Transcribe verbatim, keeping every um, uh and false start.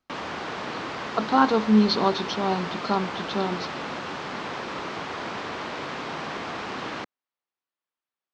A part of me is also trying to come to terms